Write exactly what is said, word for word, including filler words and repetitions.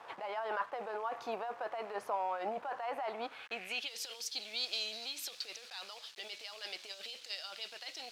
D'ailleurs, il y a Martin Benoît qui va peut-être de son une hypothèse à lui. Il dit que selon ce qu'il lui il lit sur Twitter, pardon, le météore, la météorite aurait peut-être une